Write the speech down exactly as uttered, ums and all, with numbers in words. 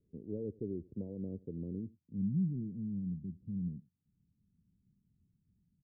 relatively small amounts of money, and usually only on the big tournaments.